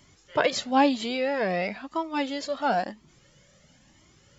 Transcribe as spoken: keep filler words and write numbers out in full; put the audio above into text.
But it's Y G right? How come Y G so hard?